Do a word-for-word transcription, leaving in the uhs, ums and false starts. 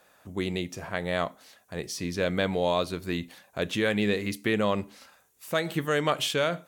We Need to Hang Out, and it's his uh, memoirs of the uh, journey that he's been on. Thank you very much, sir.